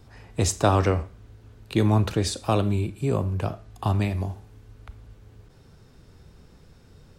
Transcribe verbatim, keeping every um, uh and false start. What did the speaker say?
estaĵo, kiu montris al mi iom da amemo.